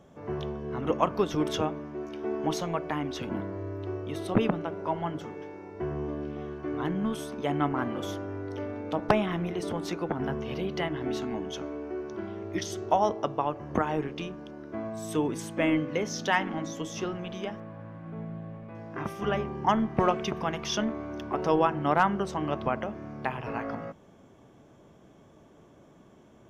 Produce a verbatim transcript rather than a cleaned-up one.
हाम्रो अर्को झुट छ, मसँग टाइम छैन। यो सबैभन्दा कमन झुट। मान्नुस् या नमान्नुस्, तपाईँ हामीले सोचेको भन्दा धेरै टाइम हामीसँग हुन्छ। It's all about priority. So spend less time on social media. आफूलाई अनप्रोडक्टिभ कनेक्सन अथवा नराम्रो सङ्गतबाट टाढा राखौँ।